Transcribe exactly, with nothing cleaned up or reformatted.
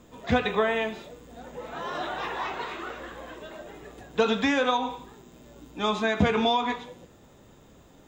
Cut the grass. Does the deal though. You know what I'm saying? Pay the mortgage.